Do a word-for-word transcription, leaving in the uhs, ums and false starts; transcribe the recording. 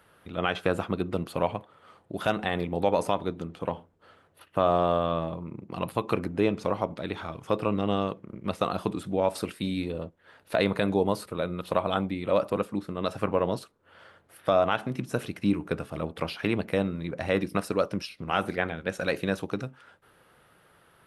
اللي انا عايش فيها زحمه جدا بصراحه، وخانقه، يعني الموضوع بقى صعب جدا بصراحه. فانا بفكر جديا بصراحه بقالي ح- فتره ان انا مثلا اخد اسبوع افصل فيه آه، في اي مكان جوه مصر، لان بصراحه لا عندي لا وقت ولا فلوس ان انا اسافر بره مصر. فانا عارف ان انتي بتسافري كتير وكده، فلو ترشحي لي مكان يبقى هادي وفي نفس الوقت مش منعزل يعني عن الناس، الاقي فيه ناس وكده.